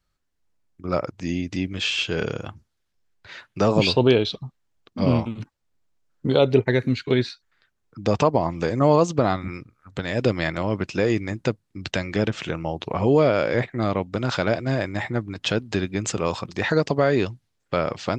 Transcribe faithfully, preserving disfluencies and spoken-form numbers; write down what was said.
لا، دي دي مش، ده مش غلط. طبيعي، صح؟ اه. امم بيؤدي لحاجات مش كويسة. ده طبعا لان هو غصب عن البني ادم، يعني هو بتلاقي ان انت بتنجرف للموضوع. هو احنا ربنا خلقنا ان احنا بنتشد للجنس الاخر، دي حاجة طبيعية. ف...